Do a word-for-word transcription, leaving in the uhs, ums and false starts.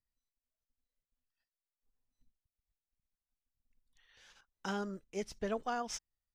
Um, it's been a while